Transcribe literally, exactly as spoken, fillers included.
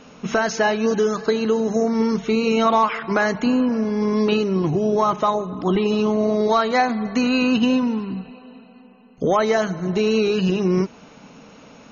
فسيدخلهم في رحمة منه وفضل ويهديهم ويهديهم